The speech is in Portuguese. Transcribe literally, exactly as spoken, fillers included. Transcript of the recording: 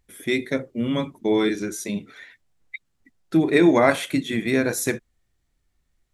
Fica uma coisa assim. Tu, eu acho que devia era ser